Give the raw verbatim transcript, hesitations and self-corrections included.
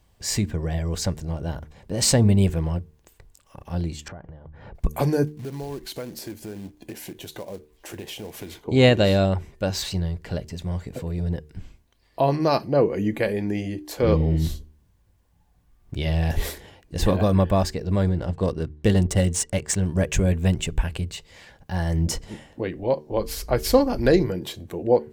super rare or something like that. But there's so many of them, I I lose track now. But, and they're, they're more expensive than if it just got a traditional physical. Yeah, piece. They are. That's, you know, collector's market for you, isn't it? On that note, are you getting the Turtles? Mm. Yeah. That's what yeah. I've got in my basket at the moment. I've got the Bill and Ted's Excellent Retro Adventure package. And wait, what? What's? I saw that name mentioned, but what?